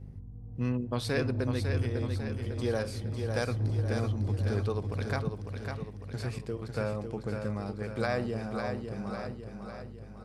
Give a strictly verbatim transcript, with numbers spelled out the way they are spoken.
No sé, depende de que quieras visitar, tenemos un poquito de todo por acá. No sé si te gusta un poco el tema de playa, playa,